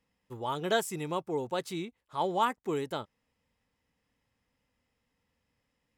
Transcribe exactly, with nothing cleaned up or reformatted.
वांगडा सिनेमा पळोवपाची हांव वाट पळयतां.